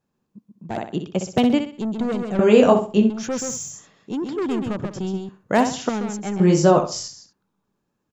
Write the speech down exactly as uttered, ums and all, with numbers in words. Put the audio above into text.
but it expanded into an array of interests, including property, restaurants, and resorts.